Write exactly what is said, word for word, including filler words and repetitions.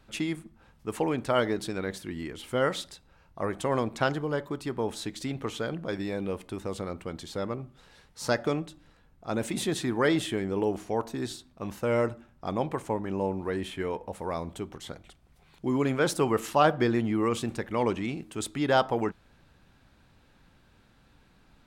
achieve the following targets in the next three years. First, a return on tangible equity above sixteen percent by the end of two thousand twenty-seven. Second, an efficiency ratio in the low forties. And third, a non-performing loan ratio of around two percent. We will invest over five billion euros in technology to speed up our